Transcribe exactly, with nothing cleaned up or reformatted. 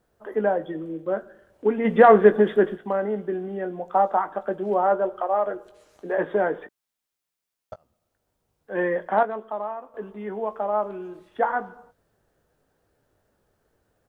إلى جنوبه، واللي جاوزت نسبة ثمانين بالمئة المقاطعة. أعتقد هو هذا القرار الأساسي. هذا القرار اللي هو قرار الشعب